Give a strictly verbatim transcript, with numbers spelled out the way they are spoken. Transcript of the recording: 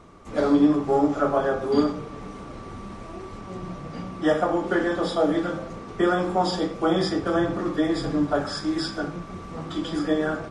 Era um menino bom, trabalhador, e acabou perdendo a sua vida pela inconsequência e pela imprudência de um taxista que quis ganhar